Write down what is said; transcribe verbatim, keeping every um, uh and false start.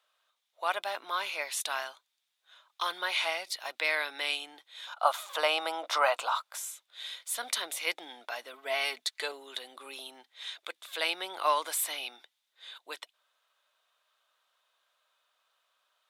What about my hairstyle? On my head I bear a mane of flaming dreadlocks, sometimes hidden by the red, gold and green, but flaming all the same, with